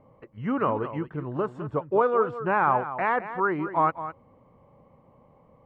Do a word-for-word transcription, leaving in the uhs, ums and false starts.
You know that you can listen to Oilers Now ad-free on